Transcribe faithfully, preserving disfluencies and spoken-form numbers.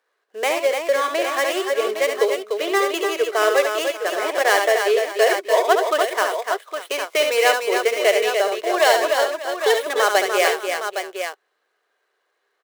मैं रेस्तरां में हर एक व्यंजन को बिना किसी रुकावट के समय पर आता देखकर बहुत खुश था। इससे मेरा भोजन करने का पूरा अनुभव खुशनुमा बन गया।